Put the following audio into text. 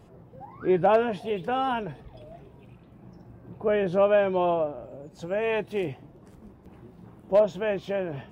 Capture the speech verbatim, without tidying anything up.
I današnji dan koji zovemo Cveti, posvećen